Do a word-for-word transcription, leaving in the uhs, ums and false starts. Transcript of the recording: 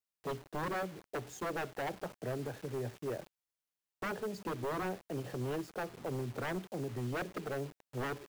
het Torah op sowat dertig brande gereageer. Pogings deur Bora in die gemeenskap om die brand onder beheer te bring, word